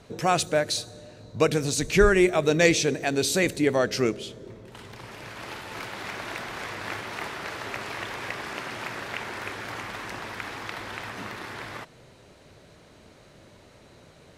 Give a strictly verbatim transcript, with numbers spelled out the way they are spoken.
prospects, but to the security of the nation and the safety of our troops.